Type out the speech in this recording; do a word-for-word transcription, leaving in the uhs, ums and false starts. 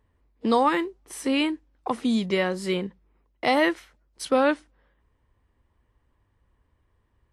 neun, zehn, auf Wiedersehen. elf, zwölf,